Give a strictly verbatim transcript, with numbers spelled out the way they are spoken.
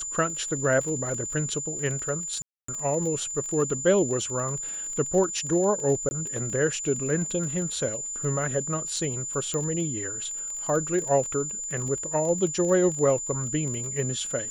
crunched the gravel by the principal entrance, and almost before the bell was rung, the porch door opened, and there stood Linton himself, whom I had not seen for so many years, hardly altered, and with all the joy of welcome beaming in his face.